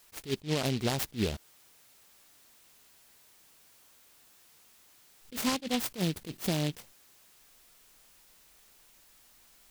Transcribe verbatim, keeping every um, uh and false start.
steht nur ein Glas Bier. Ich habe das Geld gezählt.